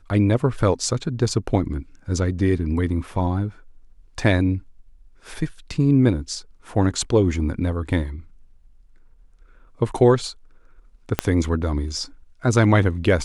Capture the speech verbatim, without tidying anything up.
I never felt such a disappointment as I did in waiting five, ten, fifteen minutes for an explosion that never came. Of course, the things were dummies, as I might have guessed